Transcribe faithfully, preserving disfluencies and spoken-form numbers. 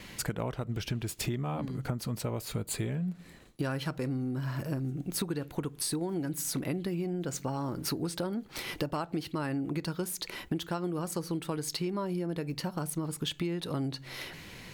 Get Out hat ein bestimmtes Thema. Mhm. Kannst du uns da was zu erzählen? Ja, ich habe im ähm, Zuge der Produktion ganz zum Ende hin, das war zu Ostern, da bat mich mein Gitarrist, Mensch Karin, du hast doch so ein tolles Thema hier mit der Gitarre, hast du mal was gespielt? Und